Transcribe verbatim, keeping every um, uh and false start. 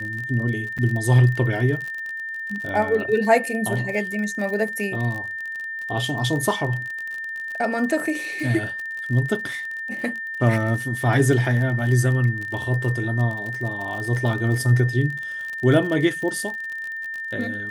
نقول ايه بالمظاهر الطبيعيه. اه وال- اه والهايكنجز اه, والحاجات دي مش موجودة كتير. آه عشان عشان صحراء. اه منطقي. آه منطقي. ف... ف- فعايز الحقيقه بقى لي زمن بخطط ان انا اطلع، عايز اطلع جبل سان كاترين، ولما جه فرصه مم. آه